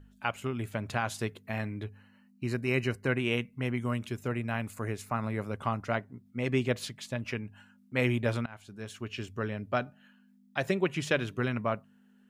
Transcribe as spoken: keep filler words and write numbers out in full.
absolutely fantastic. And he's at the age of thirty-eight, maybe going to thirty-nine for his final year of the contract. Maybe he gets extension. Maybe he doesn't after this, which is brilliant. But I think what you said is brilliant about